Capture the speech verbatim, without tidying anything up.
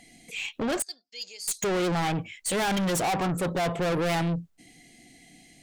And what's the biggest storyline surrounding this Auburn football program?